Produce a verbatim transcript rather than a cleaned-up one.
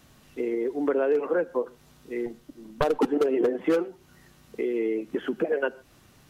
eh, un verdadero récord, eh, barcos de una dimensión eh, que superan a